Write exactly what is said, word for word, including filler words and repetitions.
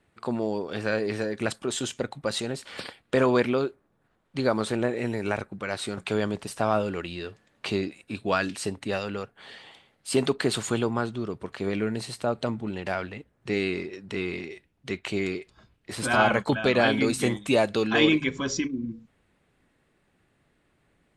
como esa, esa- las, sus preocupaciones, pero verlo, digamos, en la, en la recuperación, que obviamente estaba dolorido, que igual sentía dolor. Siento que eso fue lo más duro, porque verlo en ese estado tan vulnerable de, de, de que se estaba Claro, claro. recuperando y Alguien que, sentía dolor. alguien que fue sin,